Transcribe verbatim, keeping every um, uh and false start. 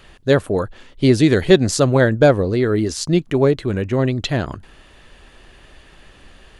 Therefore, he is either hidden somewhere in Beverly or he has sneaked away to an adjoining town.